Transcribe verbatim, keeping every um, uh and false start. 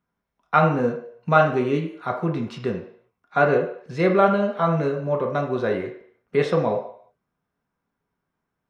आंनो मानगैयै आखु दिन्थिदों आरो जेब्लानो आंनो मदद नांगौ जायो बे समाव